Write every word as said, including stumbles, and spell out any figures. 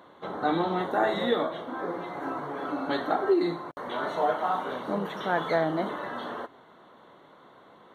A mamãe tá aí, ó. A mamãe tá ali. Vamos devagar, né?